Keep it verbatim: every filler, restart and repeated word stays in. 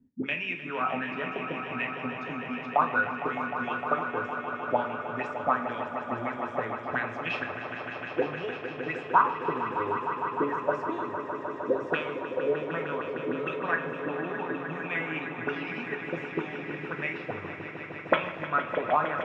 Many of you are energetically connected to each other through your focus on this kind of, we will say, transmission. What this actually is, is a school. So, it may not look like a school, you may believe it's a school information. Some of you might say, oh yes,